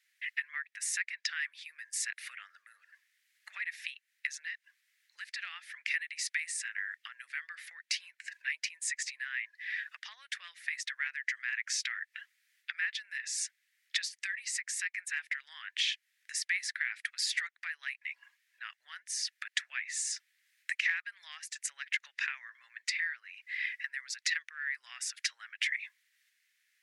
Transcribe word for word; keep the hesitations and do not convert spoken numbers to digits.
and marked the second time humans set foot on the moon. Quite a feat, isn't it? Lifted off from Kennedy Space Center on November fourteenth, nineteen sixty-nine, Apollo twelve faced a rather dramatic start. Imagine this. Just thirty-six seconds after launch, the spacecraft was struck by lightning, not once, but twice. The cabin lost its electrical power momentarily, and there was a temporary loss of telemetry.